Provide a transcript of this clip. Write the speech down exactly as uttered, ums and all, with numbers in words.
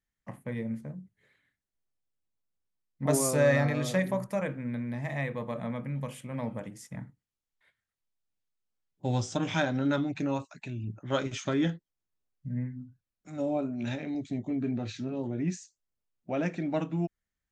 حرفيا فاهم. بس آه، يعني اللي هو شايف اكتر ان النهائي هيبقى بر- ما بين برشلونة وباريس يعني. هو الصراحة يعني أنا ممكن أوافقك الرأي شوية، مم. إن هو النهائي ممكن يكون بين برشلونة وباريس، ولكن برضو